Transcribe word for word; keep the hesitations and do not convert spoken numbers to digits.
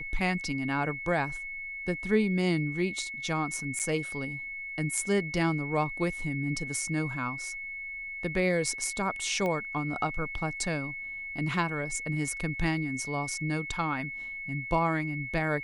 Panting and out of breath, the three men reached Johnson safely and slid down the rock with him into the snow house. The bears stopped short on the upper plateau, and Hatteras and his companions lost no time in barring and barricading